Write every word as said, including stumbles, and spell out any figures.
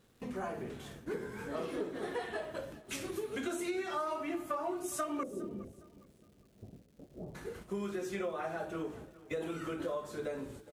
Private. Because see, uh, we found someone who just, you know, I had to get into good talks with, and